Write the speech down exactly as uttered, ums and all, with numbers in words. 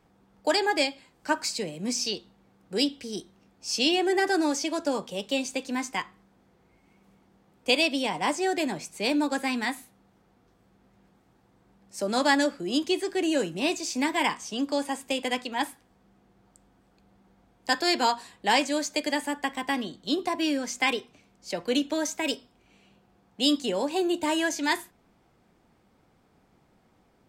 これまで各種 エムシー、ブイピー、シーエム などのお仕事を経験してきました。テレビやラジオでの出演もございます。その場の雰囲気作りをイメージしながら進行させていただきます。例えば、来場してくださった方にインタビューをしたり、食リポをしたり、臨機応変に対応します。